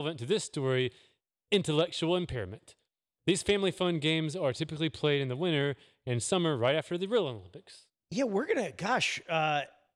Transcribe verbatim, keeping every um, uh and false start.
relevant to this story, intellectual impairment. These family fun games are typically played in the winter and summer right after the real Olympics. Yeah, we're going to, gosh, uh,